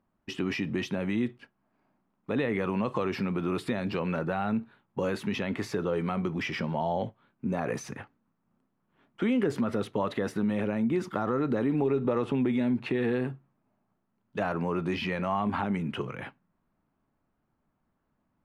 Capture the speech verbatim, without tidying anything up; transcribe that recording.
داشته باشید بشنوید، ولی اگر اونا کارشون رو به درستی انجام ندن باعث میشن که صدای من به گوش شما نرسه. تو این قسمت از پادکست مهرانگیز قراره در این مورد براتون بگم که در مورد ژنا هم همینطوره.